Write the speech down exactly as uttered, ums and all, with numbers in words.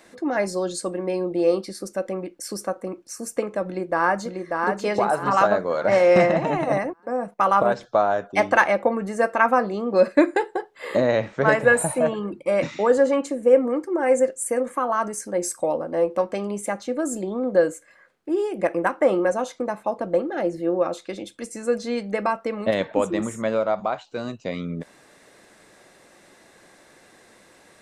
muito mais hoje sobre meio ambiente e sustentabilidade do que a gente Quase falava agora. É, é, é palavra Faz parte. É, tra, é como diz, é trava-língua. É, mas assim, é, hoje a gente vê muito mais sendo falado isso na escola, né? Então tem iniciativas lindas. E ainda bem, mas eu acho que ainda falta bem mais, viu? Eu acho que a gente precisa de debater muito É, mais podemos isso. melhorar bastante ainda.